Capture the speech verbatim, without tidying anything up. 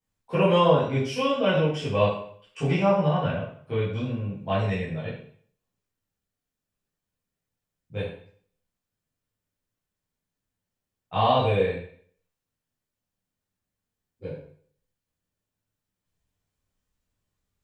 그러면 이 추운 날도 혹시 막 조깅하거나 하나요? 그 눈 많이 내리는 날에? 네. 아, 네. 네.